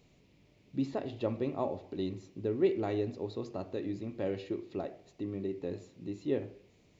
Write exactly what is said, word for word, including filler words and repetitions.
besides jumping out of planes the Red Lions also started using parachute flight simulators this year